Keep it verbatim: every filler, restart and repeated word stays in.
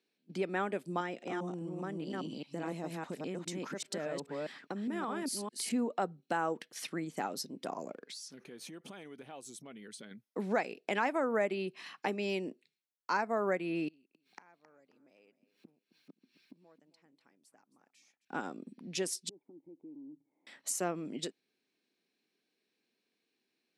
the amount of my own money that I have put into crypto amounts to about three thousand dollars. Okay, so you're playing with the house's money, you're saying? Right. And I've already, I mean, I've already, I've already made more than ten times that much. Um, just, just from taking some... Just,